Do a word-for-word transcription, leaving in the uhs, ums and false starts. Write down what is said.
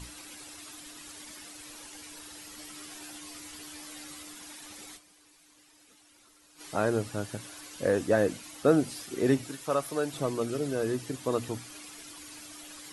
Aynen kanka. Ee, yani ben elektrik tarafından hiç anlamıyorum ya. Elektrik bana çok